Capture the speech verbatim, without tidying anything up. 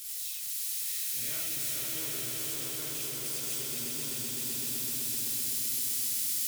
Реальность, которая заканчивается через минуту.